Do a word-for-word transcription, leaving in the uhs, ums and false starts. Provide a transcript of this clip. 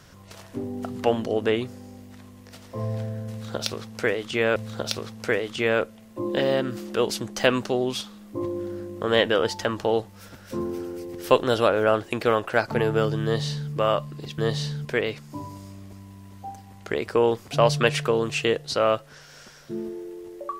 A bumblebee. That looks pretty dope. That looks pretty dope. Um, built some temples. My mate built this temple. Fuck knows what we were on. I think we were on crack when we were building this, but it's this pretty, pretty cool. It's all symmetrical and shit. So